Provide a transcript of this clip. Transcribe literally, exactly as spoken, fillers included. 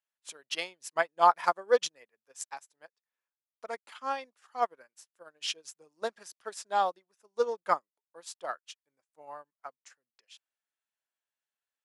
Sir James might not have originated this estimate, but a kind providence furnishes the limpest personality with a little gunk or starch in the form of tradition.